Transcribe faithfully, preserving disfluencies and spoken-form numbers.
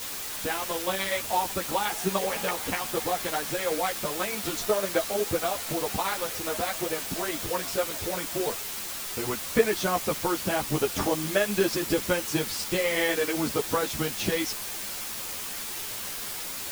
Down the lane, off the glass in the window, count the bucket. Isaiah White, the lanes are starting to open up for the Pilots, and they're back within three, twenty-seven twenty-four. They would finish off the first half with a tremendous defensive stand, and it was the freshman Chase